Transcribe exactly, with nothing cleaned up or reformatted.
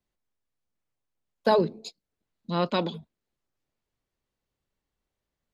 صوت. اه طبعا.